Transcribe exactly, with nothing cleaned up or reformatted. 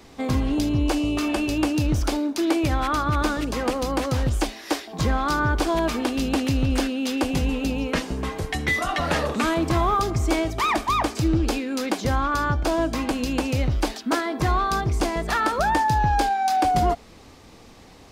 Feliz cumpleaños, Japari. My dog says to you, Japari. My dog says, ah.